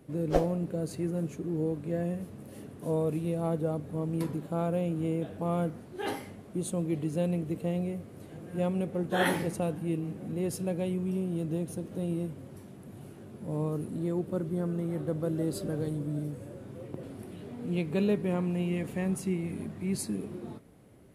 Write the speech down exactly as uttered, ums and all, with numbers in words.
Loan का season शुरू हो गया है और ये आज आपको हम ये दिखा रहे हैं। ये पांच पीसों की डिज़ाइनिंग दिखाएंगे। ये हमने पलटावे के साथ ये लेस लगाई हुई है, ये देख सकते हैं ये, और ये ऊपर भी हमने ये डबल लेस लगाई हुई है। ये गले पे हमने ये फैंसी पीस